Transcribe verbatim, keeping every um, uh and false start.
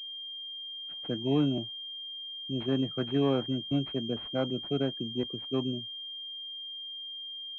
Szczególnie, jeżeli chodziło o zniknięcie bez śladu córek z wieku ślubnym.